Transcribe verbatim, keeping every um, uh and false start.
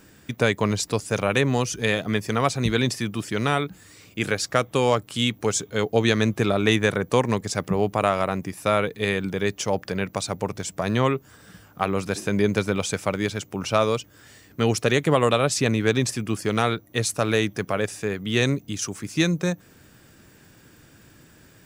Y con esto cerraremos. Eh, mencionabas a nivel institucional y rescato aquí, pues eh, obviamente la ley de retorno que se aprobó para garantizar el derecho a obtener pasaporte español a los descendientes de los sefardíes expulsados. Me gustaría que valoraras si a nivel institucional esta ley te parece bien y suficiente.